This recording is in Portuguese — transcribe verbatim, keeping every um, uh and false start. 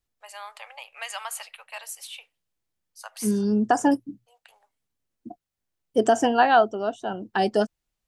Mas eu não terminei. Mas é uma série que eu quero assistir. Só preciso Hum, tá sendo, de um tempinho. tá sendo legal, eu tô gostando. Aí tô